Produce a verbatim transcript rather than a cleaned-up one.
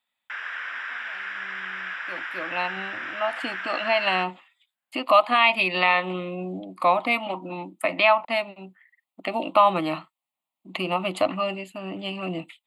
Kiểu kiểu là nó trừu tượng hay là chứ có thai thì là có thêm một phải đeo thêm cái bụng to mà nhỉ? Thì nó phải chậm hơn chứ sao lại nhanh hơn nhỉ?